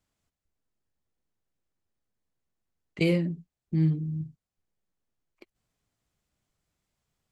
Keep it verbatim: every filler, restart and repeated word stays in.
Değil mi? Hmm.